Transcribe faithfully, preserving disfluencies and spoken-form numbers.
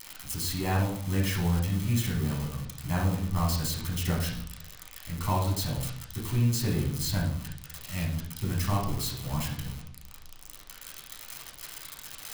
of the Seattle, Lakeshore, and Eastern Railroad, now in process of construction, and calls itself the Queen City of the Sound and the Metropolis of Washington.